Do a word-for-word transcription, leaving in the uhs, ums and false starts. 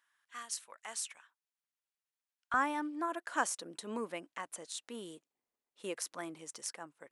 As for Estra, "I am not accustomed to moving at such speed," he explained his discomfort.